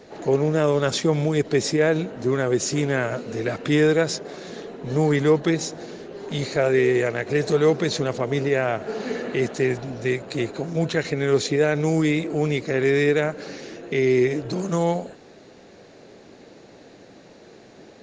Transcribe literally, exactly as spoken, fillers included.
con una donación muy especial de una vecina de Las Piedras, Nubi López, hija de Anacleto López, una familia este, de, que con mucha generosidad, Nubi, única heredera, eh, donó